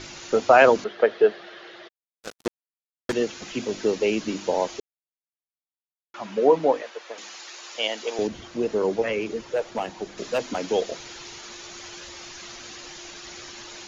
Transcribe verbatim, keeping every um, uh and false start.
societal perspective, it is for people to evade these laws, become more and more impotent, and it will just wither away. That's my that's my goal.